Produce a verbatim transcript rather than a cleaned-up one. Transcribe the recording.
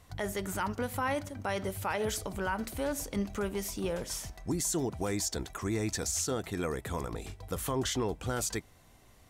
as exemplified by the fires of landfills in previous years. We sort waste and create a circular economy. The functional plastic